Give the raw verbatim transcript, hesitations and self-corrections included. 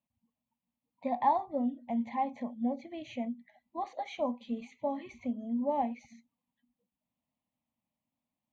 The album, entitled "Motivation", was a showcase for his singing voice.